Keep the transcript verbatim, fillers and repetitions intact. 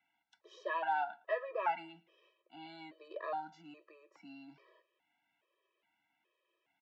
shout out everybody in the L G B T